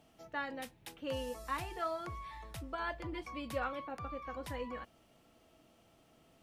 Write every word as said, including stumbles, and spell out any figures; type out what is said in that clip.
na K-idols. But in this video, ang ipapakita ko sa inyo